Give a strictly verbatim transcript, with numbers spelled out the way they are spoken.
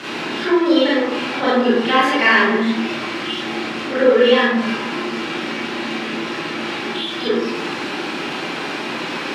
พรุ่งนี้เป็นวันหยุดราชการรู้หรือยังหยุด